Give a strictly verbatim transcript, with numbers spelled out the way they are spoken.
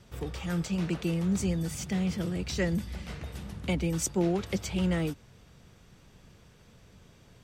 Full counting begins in the state election. And in sport, a teenage